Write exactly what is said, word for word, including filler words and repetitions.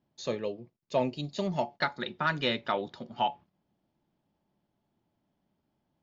垂路撞見中學隔離班嘅舊同學